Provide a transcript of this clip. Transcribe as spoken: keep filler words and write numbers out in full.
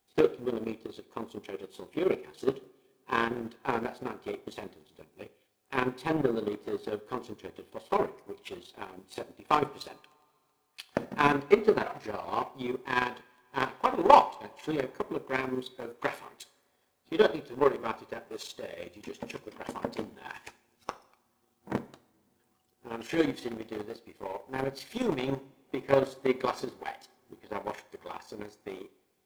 thirty millimetres of concentrated sulfuric acid, and, and that's ninety-eight percent incidentally, and ten millilitres of concentrated phosphoric, which is um, seventy-five percent. And into that jar you add uh, quite a lot, actually, a couple of grams of graphite. So you don't need to worry about it at this stage, you just chuck the graphite in there. And I'm sure you've seen me do this before. Now it's fuming because the glass is wet, because I washed the glass, and as the